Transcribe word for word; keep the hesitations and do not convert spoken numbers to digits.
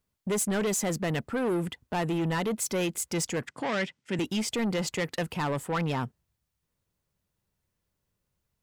This notice has been approved by the United States District Court for the Eastern District of California.